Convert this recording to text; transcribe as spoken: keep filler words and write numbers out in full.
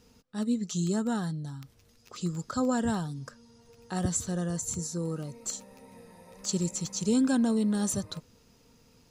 Abibwiye abana kwibuka waranga, arasara arasizora ati keretse Kirenga nawe naza